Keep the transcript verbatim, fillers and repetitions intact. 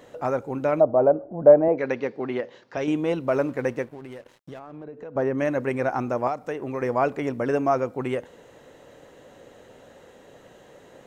அதற்கு உண்டான பலன் உடனே கிடைக்கக்கூடிய, கைமேல் பலன் கிடைக்கக்கூடிய, யாமிருக்க பயமேன் அப்படிங்கிற அந்த வார்த்தை உங்களுடைய வாழ்க்கையில் பலிதமாகக்கூடிய